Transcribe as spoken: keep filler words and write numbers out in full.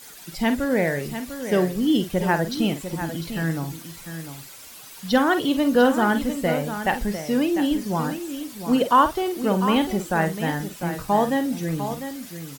temporary, temporary so we could so have a chance, to, have be a eternal. chance to be eternal. John even goes John on even to say on that to pursuing, say, these, that wants, pursuing these wants, we often we romanticize, often them, romanticize them and call them dreams.